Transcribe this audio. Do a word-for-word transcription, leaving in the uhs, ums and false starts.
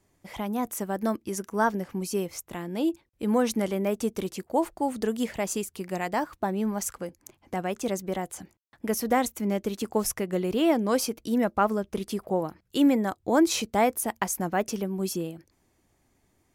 хранятся в одном из главных музеев страны, и можно ли найти Третьяковку в других российских городах помимо Москвы? Давайте разбираться. Государственная Третьяковская галерея носит имя Павла Третьякова. Именно он считается основателем музея.